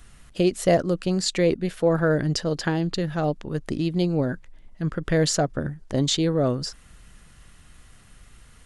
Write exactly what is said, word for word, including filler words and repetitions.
Kate sat looking straight before her until time to help with the evening work and prepare supper. Then she arose.